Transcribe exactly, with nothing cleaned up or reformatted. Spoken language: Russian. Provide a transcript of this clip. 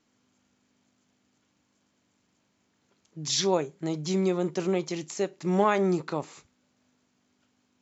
джой найди мне в интернете рецепт манников